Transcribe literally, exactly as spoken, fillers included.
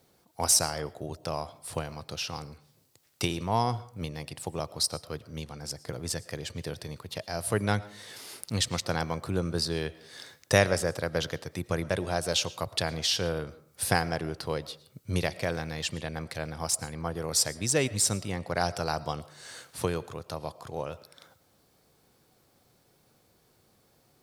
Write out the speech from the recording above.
asszályok óta folyamatosan téma, mindenkit foglalkoztat, hogy mi van ezekkel a vizekkel, és mi történik, hogyha elfogynak. És mostanában különböző tervezett, rebesgetett ipari beruházások kapcsán is felmerült, hogy mire kellene és mire nem kellene használni Magyarország vizeit, viszont ilyenkor általában folyókról, tavakról